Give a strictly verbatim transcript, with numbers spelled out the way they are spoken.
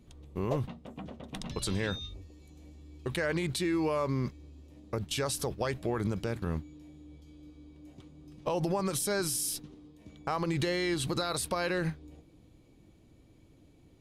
Oh, what's in here? Okay, I need to, um, adjust the whiteboard in the bedroom. Oh, the one that says, how many days without a spider?